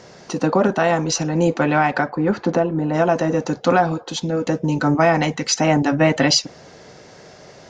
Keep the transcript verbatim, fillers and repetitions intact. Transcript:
teda kordaajamisele nii palju aega kui juhtudel, mil ei ole täidetud tuleohutusnõuded ning on vaja näiteks täiendav veetrass.